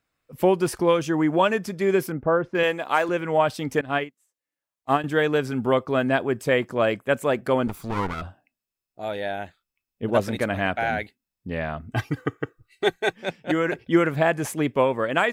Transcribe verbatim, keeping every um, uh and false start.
full disclosure, we wanted to do this in person. I live in Washington Heights. Andre lives in Brooklyn. That would take like, that's like going to Florida. Oh, yeah. It well, wasn't going to happen. Bag. Yeah. you would you would have had to sleep over. And I